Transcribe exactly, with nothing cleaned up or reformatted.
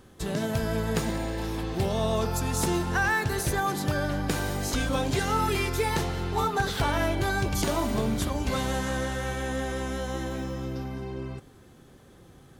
我最心爱的小镇，希望有一天我们还能旧梦重温。